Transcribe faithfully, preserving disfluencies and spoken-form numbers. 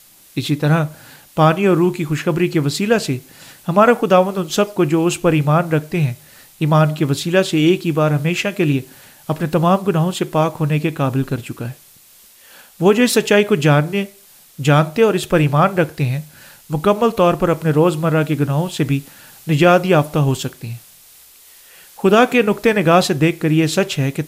اسی طرح پانی اور روح کی خوشخبری کے وسیلہ سے ہمارا خداوند ان سب کو جو اس پر ایمان رکھتے ہیں ایمان کے وسیلہ سے ایک ہی بار ہمیشہ کے لیے اپنے تمام گناہوں سے پاک ہونے کے قابل کر چکا ہے۔ وہ جو اس سچائی کو جاننے جانتے اور اس پر ایمان رکھتے ہیں مکمل طور پر اپنے روزمرہ کے گناہوں سے بھی نجات یافتہ ہو سکتے ہیں۔ خدا کے نقطۂ نگاہ سے دیکھ کر یہ سچ ہے کہ